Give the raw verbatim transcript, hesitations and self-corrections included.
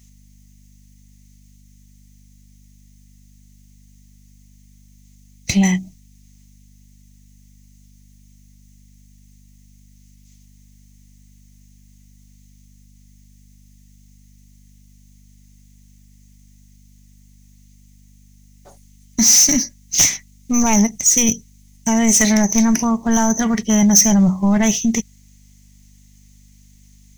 Claro. Vale, sí. A ver, se relaciona un poco con la otra porque, no sé, a lo mejor hay gente